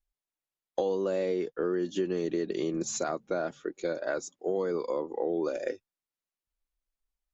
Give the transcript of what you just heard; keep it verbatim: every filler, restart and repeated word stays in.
Olay originated in South Africa as Oil of Olay.